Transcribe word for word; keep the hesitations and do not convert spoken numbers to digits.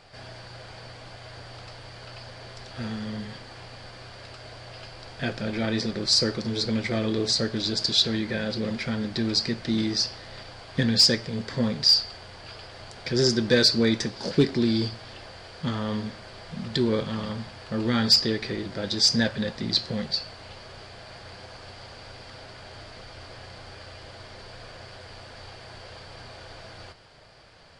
Um, after I draw these little circles, I'm just going to draw the little circles just to show you guys what I'm trying to do is get these intersecting points, because this is the best way to quickly um, do a, um, a run staircase, by just snapping at these points.